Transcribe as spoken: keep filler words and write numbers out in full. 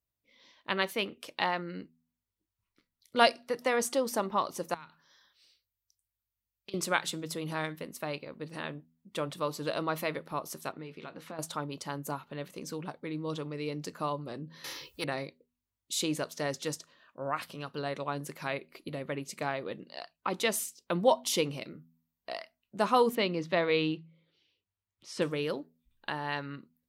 And I think, um, like, that there are still some parts of that interaction between her and Vince Vega, with her and John Travolta, that are my favourite parts of that movie. Like the first time he turns up and everything's all like really modern with the intercom, and, you know, she's upstairs just racking up a load of lines of coke, you know, ready to go. And I just, and watching him, uh, the whole thing is very surreal. Um,